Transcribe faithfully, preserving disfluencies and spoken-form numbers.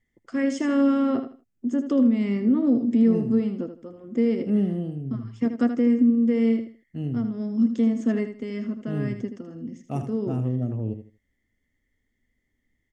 会社勤めの美容部うん。員だったので、うん。あの百貨店でうん。あの派遣されて働いうん。てたんですけあ、なるど、ほど、なるほど。